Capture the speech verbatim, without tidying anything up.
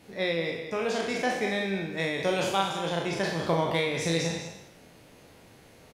Eh, todos los artistas tienen, eh, todos los fans de los artistas, pues como que se les